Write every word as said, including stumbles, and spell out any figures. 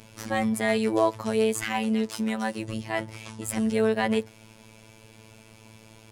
부반자의 워커의 사인을 규명하기 위한 이 삼 개월간의